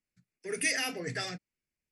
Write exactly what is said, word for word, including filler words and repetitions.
¿Por qué? Ah, porque estaban